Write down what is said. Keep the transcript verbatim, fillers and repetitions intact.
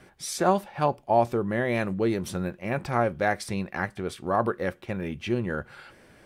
Self-help author Marianne Williamson and anti-vaccine activist Robert F. Kennedy Junior